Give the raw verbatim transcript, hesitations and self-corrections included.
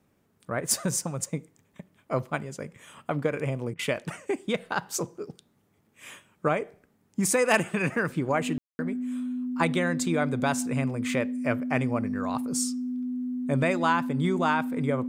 right? So someone's saying, oh, Vanya's like, I'm good at handling shit. Yeah, absolutely. Right? You say that in an interview. Why should you hire me? I guarantee you I'm the best at handling shit of anyone in your office. And they laugh and you laugh and you have a